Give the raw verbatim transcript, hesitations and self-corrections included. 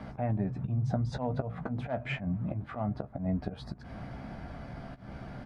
suspended in some sort of contraption in front of an interested